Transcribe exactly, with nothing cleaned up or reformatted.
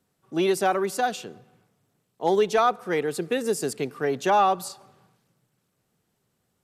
lead us out of recession. Only job creators and businesses can create jobs.